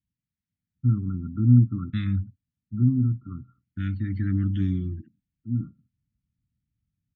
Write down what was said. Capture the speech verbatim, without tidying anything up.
الأغنية Do Me Like اه Do Me Like Life. اه كده كده برضو